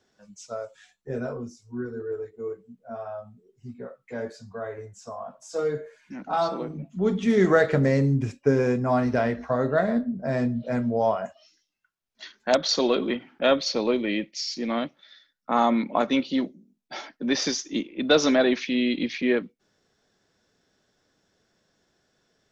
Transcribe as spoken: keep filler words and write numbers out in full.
And so, yeah, that was really, really good. Um, he got, gave some great insight. So yeah, um, would you recommend the ninety-day program, and, and why? Absolutely. Absolutely. It's, you know, um, I think you, this is, it doesn't matter if you, if you